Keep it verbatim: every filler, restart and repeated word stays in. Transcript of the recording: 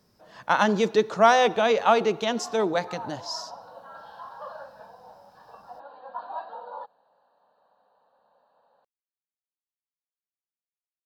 And you've to cry out against their wickedness.